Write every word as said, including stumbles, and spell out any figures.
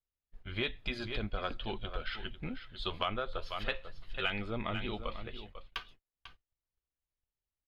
Wird diese Temperatur überschritten, so wandert das Fett langsam an die Oberfläche.